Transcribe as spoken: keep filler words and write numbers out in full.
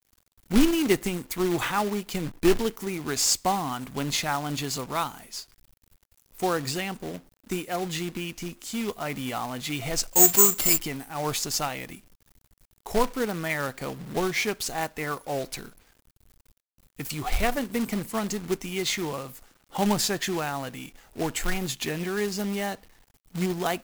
We need to think through how we can biblically respond when challenges arise. For example, the L G B T Q ideology has overtaken our society. Corporate America worships at their altar. If you haven't been confronted with the issue of homosexuality or transgenderism yet, you like